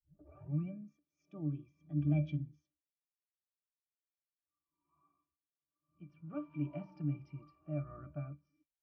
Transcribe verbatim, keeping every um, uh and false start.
Poems, Stories and Legends. It's roughly estimated there are about